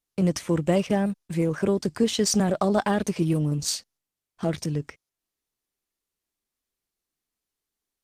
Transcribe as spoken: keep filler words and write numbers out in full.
In het voorbijgaan, veel grote kusjes naar alle aardige jongens. Hartelijk.